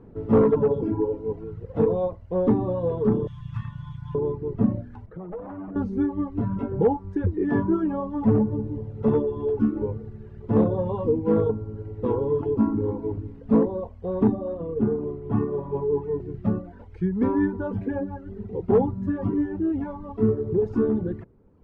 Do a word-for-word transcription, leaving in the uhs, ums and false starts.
君だけ覚えているよ